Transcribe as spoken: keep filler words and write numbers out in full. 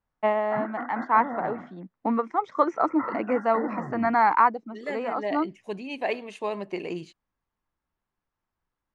آآ م مش عارفة أوي فيه، وما بافهمش خالص أصلًا في الأجازة، وحاسة إن أنا قاعدة في لا، لا، مسؤولية لا، أصلًا. أنتِ خديني في أي مشوار ما تقلقيش.